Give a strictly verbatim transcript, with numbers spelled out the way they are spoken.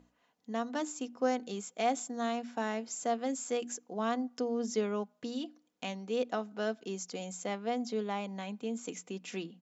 Number sequence is S nine five seven six one two zero P and date of birth is twenty-seven July nineteen sixty-three.